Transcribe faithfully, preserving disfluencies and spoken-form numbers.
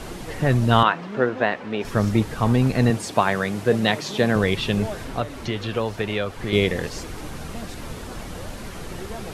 cannot prevent me from becoming and inspiring the next generation of digital video creators.